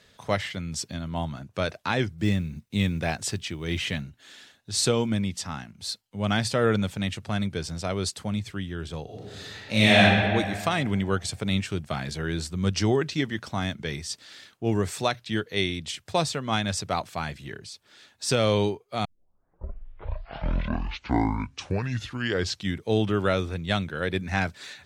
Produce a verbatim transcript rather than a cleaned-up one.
questions in a moment, but I've been in that situation so many times. When I started in the financial planning business, I was twenty-three years old. And what you find when you work as a financial advisor is the majority of your client base will reflect your age plus or minus about five years. So uh, I started at twenty-three. I skewed older rather than younger. I didn't have